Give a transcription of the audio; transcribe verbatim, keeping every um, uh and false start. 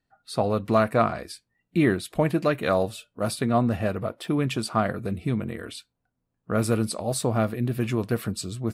Solid black eyes, ears pointed like elves, resting on the head about two inches higher than human ears. Residents also have individual differences with